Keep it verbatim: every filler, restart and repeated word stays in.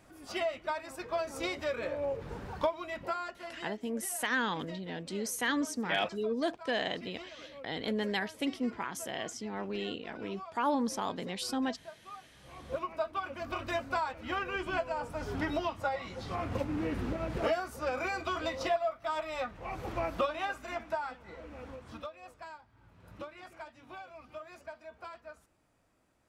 How do things sound? You know, do you sound smart? Yep. Do you look good? You know, and, and then their thinking process. You know, are we are we problem solving? There's so much. Luptători pentru dreptate. Eu nu-i văd astăzi pe mulți aici. Însă rândurile celor care doresc dreptate și doresc ca doresc adevărul, doresc ca dreptatea